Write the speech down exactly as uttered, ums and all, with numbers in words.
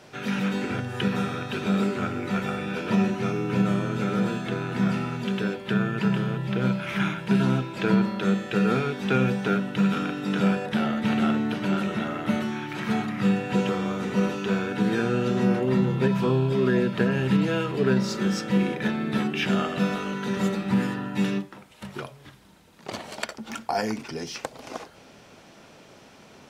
Das ist geendet. Ja. Eigentlich.